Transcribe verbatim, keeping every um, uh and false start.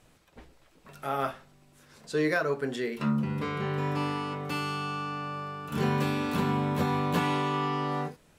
Uh, so you got open G.